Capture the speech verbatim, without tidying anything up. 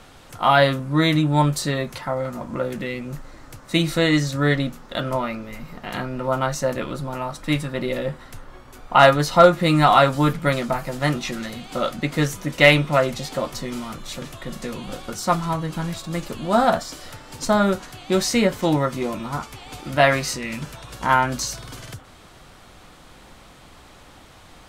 I really want to carry on uploading. FIFA is really annoying me, and when I said it was my last FIFA video, I was hoping that I would bring it back eventually, but because the gameplay just got too much, I couldn't deal with it. But somehow they managed to make it worse. So you'll see a full review on that very soon, and